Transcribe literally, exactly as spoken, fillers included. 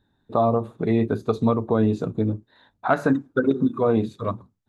تعرف ايه تستثمره كويس او كده. حاسس ان انت فادتني كويس صراحه.